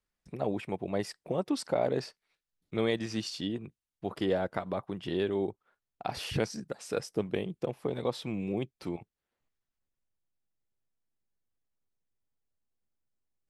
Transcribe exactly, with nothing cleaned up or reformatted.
Na última, pô, mas quantos caras não ia desistir porque ia acabar com o dinheiro, as chances de dar acesso também. Então foi um negócio muito.